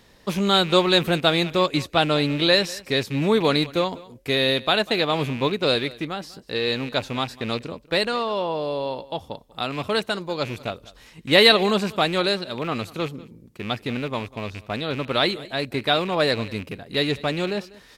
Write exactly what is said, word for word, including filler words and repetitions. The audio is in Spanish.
Es un doble enfrentamiento hispano-inglés que es muy bonito, que parece que vamos un poquito de víctimas, eh, en un caso más que en otro, pero ojo, a lo mejor están un poco asustados. Y hay algunos españoles, bueno, nosotros que más que menos vamos con los españoles, ¿no? Pero hay, hay que cada uno vaya con quien quiera. Y hay españoles